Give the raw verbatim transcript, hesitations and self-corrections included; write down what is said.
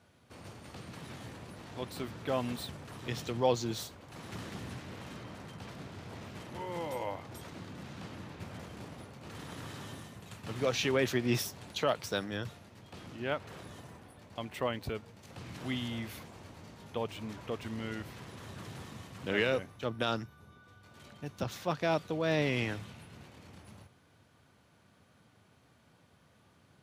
Lots of guns. It's the Rozes. Oh. We've got to shoot away through these trucks then, yeah? Yep. I'm trying to weave, dodge and dodge and move. There we okay. go. Job done. Get the fuck out the way.